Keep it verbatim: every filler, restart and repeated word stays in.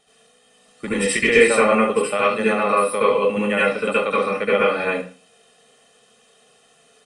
Күнүскү чэй саҕана кутустаах диэн алааска ол мунньаата дьахталлар кэбэҕэһээҥ